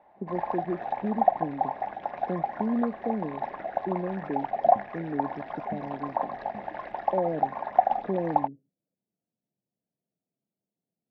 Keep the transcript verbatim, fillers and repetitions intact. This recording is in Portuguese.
Que você respire fundo, confie no Senhor e não deixe o medo te paralisar. Ore, clame.